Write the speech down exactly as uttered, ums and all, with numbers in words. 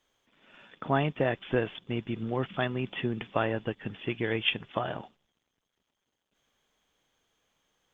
Client access may be more finely tuned via the configuration file.